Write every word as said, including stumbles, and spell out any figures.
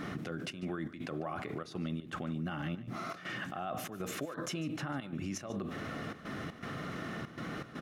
thirteen, where he beat The Rock at WrestleMania twenty-nine. Uh, for the fourteenth time, he's held the